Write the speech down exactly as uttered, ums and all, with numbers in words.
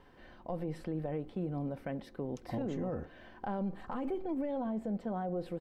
obviously very keen on the French school too. Oh, sure. Um, I didn't realize until I was